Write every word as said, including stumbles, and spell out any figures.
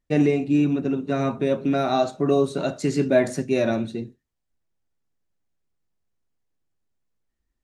लें कि मतलब जहाँ पे अपना आस पड़ोस अच्छे से बैठ सके आराम से।